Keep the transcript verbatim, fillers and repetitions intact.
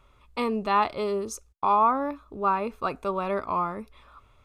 and that is R Life, like the letter R,